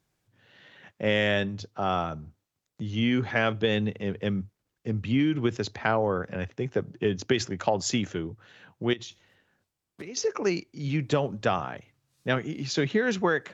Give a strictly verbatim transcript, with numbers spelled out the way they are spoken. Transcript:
And um, you have been im- im- imbued with this power, and I think that it's basically called Sifu, which basically you don't die. Now, so here's where it